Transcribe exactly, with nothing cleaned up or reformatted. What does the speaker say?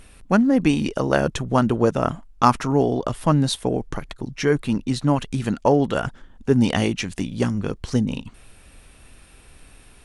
One may be allowed to wonder whether, after all, a fondness for practical joking is not even older than the age of the younger Pliny.